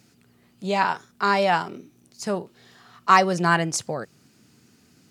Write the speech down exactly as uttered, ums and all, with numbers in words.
Yeah, I um. So, I was not in sport.